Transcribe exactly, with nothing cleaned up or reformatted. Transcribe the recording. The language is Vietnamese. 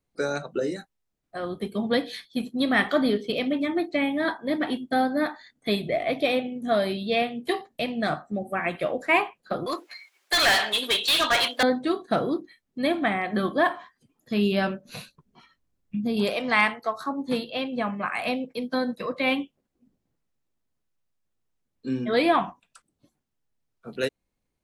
Ờ, hợp lý á. Ừ thì cũng hợp lý. Thì nhưng mà có điều thì em mới nhắn với Trang á, nếu mà intern á thì để cho em thời gian chút, em nộp một vài chỗ khác thử, tức là những vị trí không phải intern trước thử, nếu mà được á thì thì em làm, còn không thì em vòng lại em intern chỗ Trang. Ừ, Hiểu ý không? hợp lý.